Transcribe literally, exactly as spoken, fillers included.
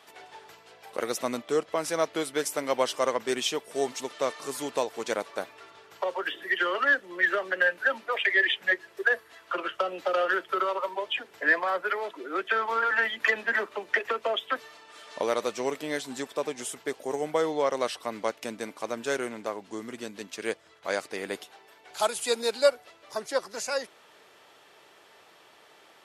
Кыргызстандын төрт пансионаты Өзбекстанга башкарууга бериши коомчулукта кызуу талкуу жаратты. Популисттик жолу мыйзам менен ошо келишим негизинде Кыргызстандын тарабы өткөрүп алган болчу. Эми азыр өтө эле икемдүүлүк кылып кете атышты. Ал арада Жогорку Кеңештин депутаты Жусупбек Коргонбай уулу аралашкан Баткендин Кадамжай районундагы көмүр кендинчири аякта элек. Коррупционерлер камчы кыдыршайт.